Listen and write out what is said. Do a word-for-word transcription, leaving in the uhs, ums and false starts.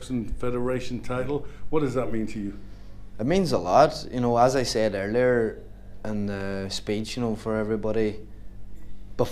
Federation title. What does that mean to you? It means a lot. You know, as I said earlier in the speech, you know, for everybody,